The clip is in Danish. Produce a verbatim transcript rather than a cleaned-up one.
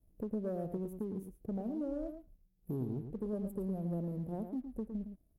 Det kan være, det kan ske på mange måder. Mm. Det kan måske ikke engang være med en partner. Det kan